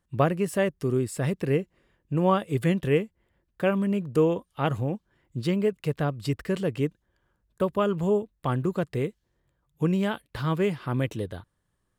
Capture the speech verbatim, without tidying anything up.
ᱵᱟᱨᱜᱮᱥᱟᱭ ᱛᱩᱨᱩᱭ ᱥᱟᱹᱦᱤᱛ ᱨᱮ ᱱᱚᱣᱟ ᱤᱵᱷᱮᱱᱴ ᱨᱮ ᱠᱨᱟᱢᱱᱤᱠ ᱫᱚ ᱟᱨᱦᱚᱸ ᱡᱮᱜᱮᱫ ᱠᱷᱮᱛᱟᱵ ᱡᱤᱛᱠᱟᱹᱨ ᱞᱟᱹᱜᱤᱫ ᱴᱳᱯᱟᱞᱵᱷᱳ ᱯᱟᱹᱰᱩ ᱠᱟᱛᱮ ᱩᱱᱤᱭᱟᱜ ᱴᱷᱟᱣ ᱮ ᱦᱟᱢᱮᱴ ᱞᱮᱫᱟ ᱾